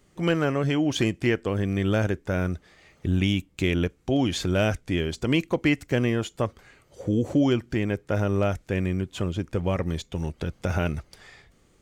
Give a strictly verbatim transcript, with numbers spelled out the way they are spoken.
Kun mennään noihin uusiin tietoihin, niin lähdetään liikkeelle puislähtiöistä. Mikko Pitkänen, josta huhuiltiin, että hän lähtee, niin nyt se on sitten varmistunut, että hän